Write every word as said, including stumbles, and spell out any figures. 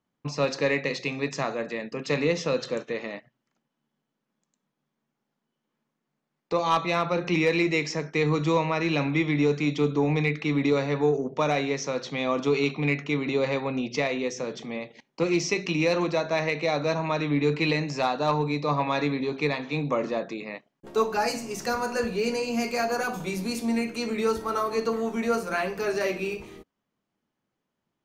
हम सर्च करें testing with Sagar Jain, तो चलिए सर्च करते हैं। तो आप यहाँ पर क्लियरली देख सकते हो जो हमारी लंबी वीडियो थी, जो दो मिनट की वीडियो है वो ऊपर आई है सर्च में, और जो एक मिनट की वीडियो है वो नीचे आई है सर्च में। तो इससे क्लियर हो जाता है कि अगर हमारी वीडियो की लेंथ ज्यादा होगी तो हमारी वीडियो की रैंकिंग बढ़ जाती है। तो गाइस इसका मतलब ये नहीं है कि अगर आप बीस बीस मिनट की वीडियोस बनाओगे तो वो वीडियोस रैंक कर जाएगी।